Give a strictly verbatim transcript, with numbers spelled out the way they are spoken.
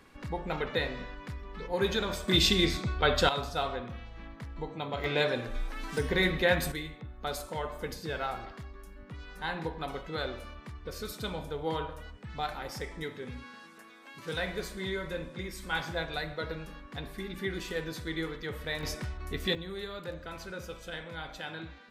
Book number ten, The Origin of Species by Charles Darwin. Book number eleven, The Great Gatsby by Scott Fitzgerald. And book number twelve, The System of the World by Isaac Newton. If you like this video, then please smash that like button and feel free to share this video with your friends. If you're new here, then consider subscribing our channel